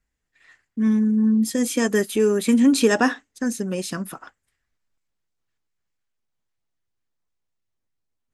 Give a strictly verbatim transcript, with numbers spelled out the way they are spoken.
嗯，剩下的就先存起来吧，暂时没想法。